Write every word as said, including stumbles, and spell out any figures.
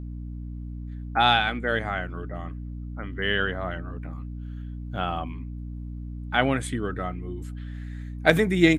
Uh, I'm very high on Rodon. I'm very high on Rodon. Um, I want to see Rodon move. I think the Yankees